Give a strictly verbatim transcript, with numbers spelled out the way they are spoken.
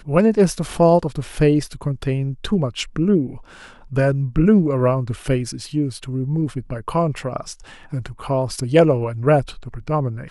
When it is the fault of the face to contain too much blue, then blue around the face is used to remove it by contrast and to cause the yellow and red to predominate.